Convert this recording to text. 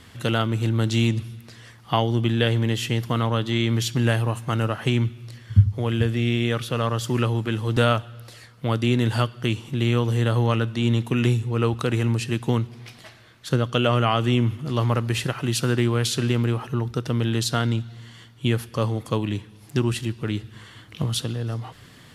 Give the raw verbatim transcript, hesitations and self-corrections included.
कलामिहिल मजीद आऊज़ु बिल्लाहि मिनश शैतानिर रजीम बिस्मिल्लाहिर रहमानिर रहीम हुवल्लज़ी अरसला रसूलहु बिल हुदा व दीनिल हक़्क़ि लियुज़हिरहु अलद्दीनि कुल्लिहि वलौ करिहल मुशरिकून सदक़ल्लाहुल अज़ीम। अल्लाहुम्मा रब्बि इश्रह ली सदरी व यस्सिर ली अमरी वहलुल उक़दतम मिन लिसानी यफ़क़हू क़ौली। दुरूद शरीफ पढ़िए। अल्लाहुम्मा सल्लि अला मुहम्मद।